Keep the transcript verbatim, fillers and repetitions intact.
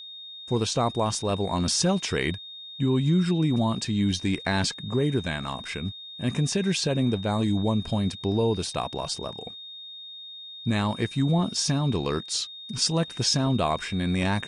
For the stop-loss level on a sell trade, you will usually want to use the Ask Greater Than option and consider setting the value one point below the stop-loss level. Now, if you want sound alerts, select the Sound option in the Action